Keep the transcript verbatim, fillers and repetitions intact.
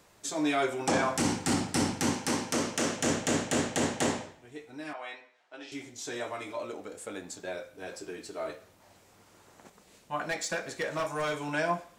It's on the oval now. We hit the now in, and as you can see, I've only got a little bit of filling to there, there to do today. Right, next step is get another oval now.